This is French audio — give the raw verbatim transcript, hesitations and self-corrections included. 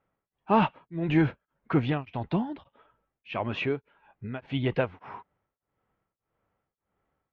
Ah! mon Dieu! que viens-je d'entendre? Cher monsieur, ma fille est à vous.